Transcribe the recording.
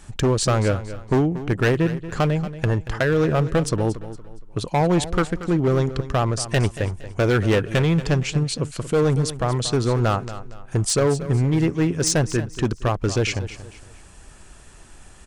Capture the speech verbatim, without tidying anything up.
Tuosanga, who, degraded, cunning, and entirely unprincipled, was always perfectly willing to promise anything, whether he had any intentions of fulfilling his promises or not, and so immediately assented to the proposition.